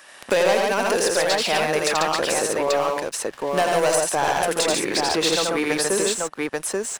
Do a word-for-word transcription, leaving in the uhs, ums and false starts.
But I like not those French can they talk of, said Goral. Nonetheless, that for two additional grievances,